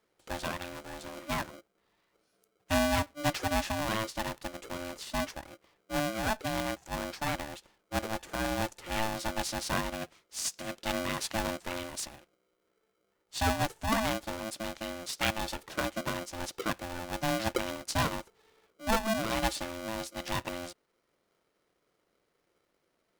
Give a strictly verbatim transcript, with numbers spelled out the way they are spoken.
residing in Mesoamerica. The, the tradition was that up to the twentieth century, when European and foreign traders would return with tales of a society steeped in masculine fantasy. So with foreign influence making staples of concubines less popular within Japan itself, what we might assume is the Japanese